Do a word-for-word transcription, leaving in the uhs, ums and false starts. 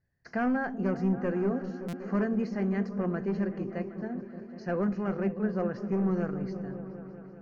L'escala i els interiors foren dissenyats pel mateix arquitecte segons les regles de l'estil modernista.